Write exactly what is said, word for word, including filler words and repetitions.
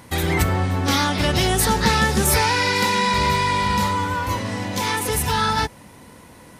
Agradeço ao Pai do Céu.